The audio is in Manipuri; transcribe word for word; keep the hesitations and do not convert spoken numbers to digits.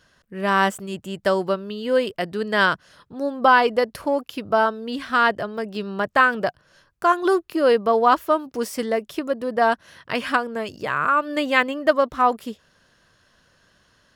ꯔꯥꯖꯅꯤꯇꯤ ꯇꯧꯕ ꯃꯤꯑꯣꯏ ꯑꯗꯨꯅ ꯃꯨꯝꯕꯥꯏꯗ ꯊꯣꯛꯈꯤꯕ ꯃꯤꯍꯥꯠ ꯑꯃꯒꯤ ꯃꯇꯥꯡꯗ ꯀꯥꯡꯂꯨꯞꯀꯤ ꯑꯣꯏꯕ ꯋꯥꯐꯝ ꯄꯨꯁꯤꯜꯂꯛꯈꯤꯕꯗꯨꯗ ꯑꯩꯍꯥꯛꯅ ꯌꯥꯝꯅ ꯌꯥꯅꯤꯡꯗꯕ ꯐꯥꯎꯈꯤ ꯫